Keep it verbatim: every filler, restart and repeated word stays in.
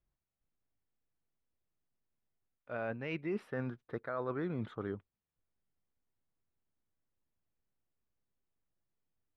Ee, neydi? Seni de tekrar alabilir miyim soruyu?